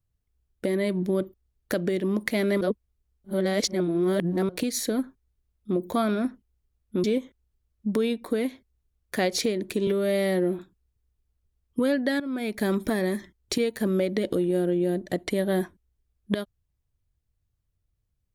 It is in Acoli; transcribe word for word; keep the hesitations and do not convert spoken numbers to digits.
bene but kabedo mukene kiso, mukono, buikwe kacel ki lwero. Wel dano ma i Kampala tye ka medde oyotoyot atika dok